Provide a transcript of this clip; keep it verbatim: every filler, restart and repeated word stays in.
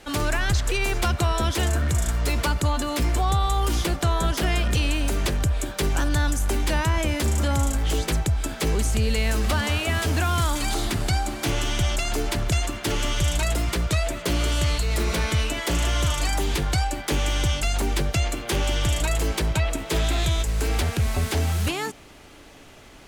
Мурашки по коже, ты походу по уши тоже, и по нам стекает дождь, усиливая дрожь. Без